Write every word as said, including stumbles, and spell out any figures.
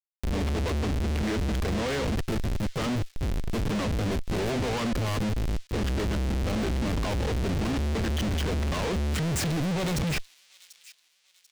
darüber konstituiert sich der neue und spätestens dann wird man auch seine Büro geräumt haben und spätestens dann ist man auch aus dem bundespolitischen Geschäft raus. Für die C D U war das nicht